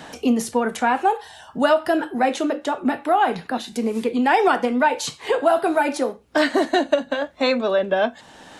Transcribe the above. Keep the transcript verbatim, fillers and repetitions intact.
in the sport of triathlon. Welcome, Rachel McBride. Gosh, I didn't even get your name right then, Rach. Welcome, Rachel. Hey, Belinda.